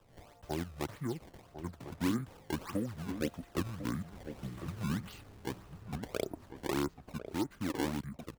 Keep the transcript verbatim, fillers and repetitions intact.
I'm Maria, and today I show you how to animate how to animate a T V car. I have prepared here already